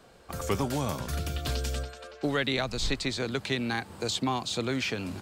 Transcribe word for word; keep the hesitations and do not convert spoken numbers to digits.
For the world. Already other cities are looking at the smart solution.